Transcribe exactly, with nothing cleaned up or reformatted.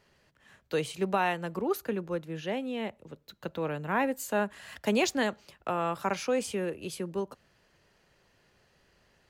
То есть любая нагрузка, любое движение, вот, которое нравится. Конечно, хорошо, если, если был